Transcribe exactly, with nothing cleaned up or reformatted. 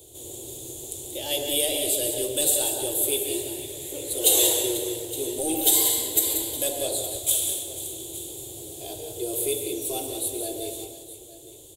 The idea is that you massage your feet so that you, you move backwards. Uh, your feet in front is like this.